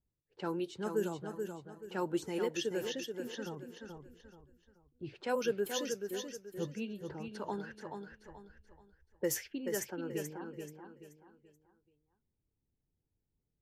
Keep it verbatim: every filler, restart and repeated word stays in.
Chciał mieć nowy rower, chciał być najlepszy we wszystkim, co robi. I chciał, żeby wszyscy robili to, co on chce. Bez chwili zastanowienia